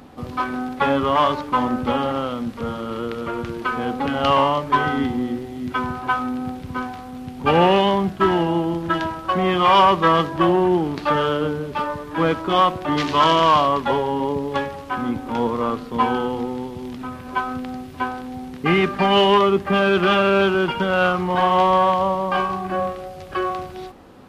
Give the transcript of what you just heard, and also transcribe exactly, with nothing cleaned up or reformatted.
Quedas contente que te amé, con tus miradas dulces fue captivado mi corazón, y por quererte más